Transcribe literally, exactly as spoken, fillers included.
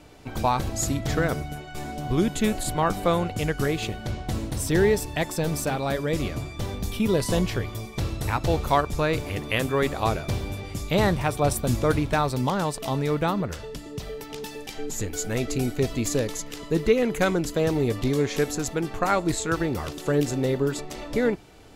cloth seat trim, Bluetooth smartphone integration, Sirius X M satellite radio, keyless entry, Apple CarPlay and Android Auto, and has less than thirty thousand miles on the odometer. Since nineteen fifty-six, the Dan Cummins family of dealerships has been proudly serving our friends and neighbors here in